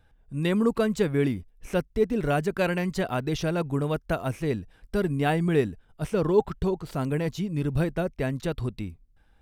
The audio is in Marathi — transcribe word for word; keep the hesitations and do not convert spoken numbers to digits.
नेमणुकांच्या वेळी सत्तेतील राजकारण्यांच्या आदेशाला गुणवत्ता असेल तर न्याय मिळेल असं रोखठोक सांगण्याची निर्भयता त्यांच्यात होती.